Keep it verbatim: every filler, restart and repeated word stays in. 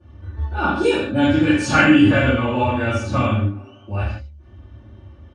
Ah, cute! Now give it a tiny head and a long-ass tongue. What?